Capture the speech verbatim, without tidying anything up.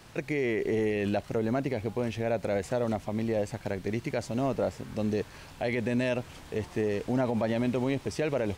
Que eh, las problemáticas que pueden llegar a atravesar a una familia de esas características son otras, donde hay que tener este, un acompañamiento muy especial para los